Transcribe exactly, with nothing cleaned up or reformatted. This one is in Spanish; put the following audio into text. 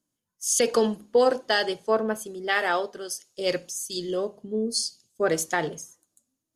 Se comporta de forma similar a otros "Herpsilochmus" forestales.